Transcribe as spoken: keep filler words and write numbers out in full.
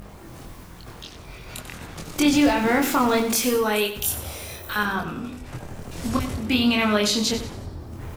Did you ever fall into like, um, with being in a relationship